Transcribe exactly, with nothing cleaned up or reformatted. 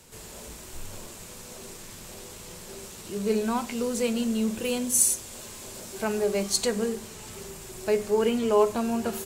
You will not lose any nutrients from the vegetable by pouring lot amount of